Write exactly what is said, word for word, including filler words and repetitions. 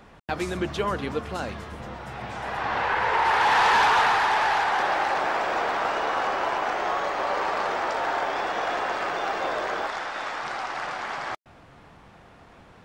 having the majority of the play.